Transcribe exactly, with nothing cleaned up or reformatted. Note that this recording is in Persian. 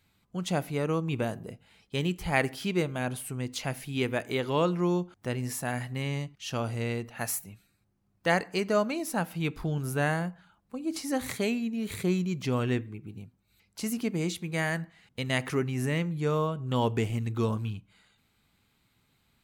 اون چفیه رو میبنده. یعنی ترکیب مرسوم چفیه و اغال رو در این صحنه شاهد هستیم. در ادامه صفحه پانزده ما یه چیز خیلی خیلی جالب میبینیم، چیزی که بهش میگن اناکرونیزم یا نابهنگامی.